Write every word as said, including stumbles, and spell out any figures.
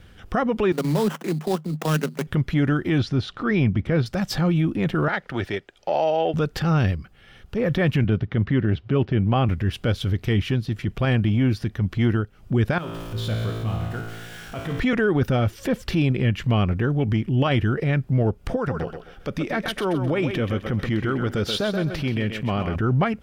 Probably the most important part of the computer is the screen, because that's how you interact with it all the time. Pay attention to the computer's built-in monitor specifications if you plan to use the computer without a separate monitor. A computer with a fifteen inch monitor will be lighter and more portable, but the extra weight of a computer with a seventeen inch monitor might